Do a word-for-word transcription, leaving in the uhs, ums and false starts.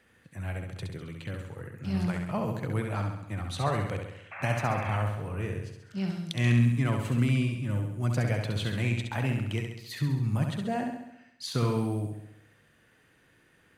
and I didn't particularly care for it. And yeah. I was like, oh, okay, wait, I'm, you know, I'm sorry, but that's how powerful it is. Yeah. And, you know, for me, you know, once I got to a certain age, I didn't get too much of that. So